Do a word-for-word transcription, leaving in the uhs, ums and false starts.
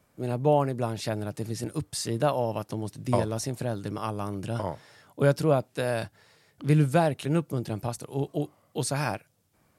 mina barn ibland känner att det finns en uppsida av att de måste dela ja. sin förälder med alla andra. Ja. Och jag tror att eh, vill du verkligen uppmuntra en pastor och, och, och så här,